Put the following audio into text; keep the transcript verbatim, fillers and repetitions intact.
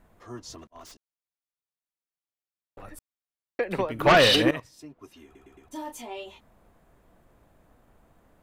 Heard some of the bosses. Keeping quiet, eh? Sync with you. Date.